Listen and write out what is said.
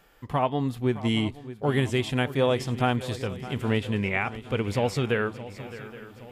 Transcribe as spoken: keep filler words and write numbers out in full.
problems with the organization, I feel like, sometimes just of information in the app, but it was also their